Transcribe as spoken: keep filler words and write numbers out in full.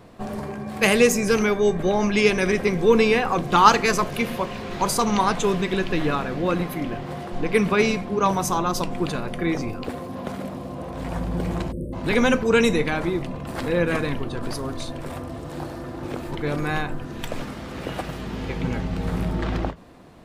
पहले सीजन में वो वार्मली एंड एवरीथिंग वो नहीं है, अब डार्क है सबकी और सब माँ चोदने के लिए तैयार है, वो वाली फील है। लेकिन भाई पूरा मसाला सब कुछ है, क्रेजी है। लेकिन मैंने पूरा नहीं देखा अभी, मेरे रह रहे हैं कुछ एपिसोड्स। ओके अब मैं एक मिनट